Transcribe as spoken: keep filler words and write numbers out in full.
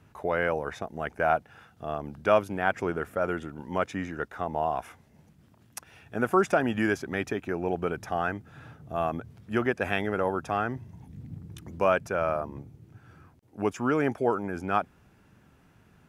quail or something like that. Um, doves, naturally, their feathers are much easier to come off. And the first time you do this, it may take you a little bit of time. Um, you'll get the hang of it over time, but um, what's really important is not